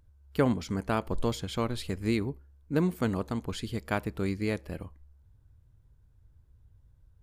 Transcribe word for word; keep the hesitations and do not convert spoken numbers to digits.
Κι όμως μετά από τόσες ώρες σχεδίου δεν μου φαινόταν πως είχε κάτι το ιδιαίτερο.